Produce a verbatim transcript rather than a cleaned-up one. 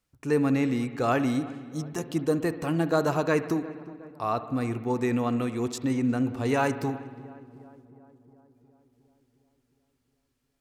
ಕತ್ಲೆ ಮನೇಲಿ ಗಾಳಿ ಇದ್ದಕ್ಕಿದ್ದಂತೆ ತಣ್ಣಗಾದ ಹಾಗಾಯ್ತು. ಆತ್ಮ ಇರ್ಬೋದೇನೋ ಅನ್ನೋ ಯೋಚ್ನೆಯಿಂದ ನಂಗ್ ಭಯ ಆಯ್ತು.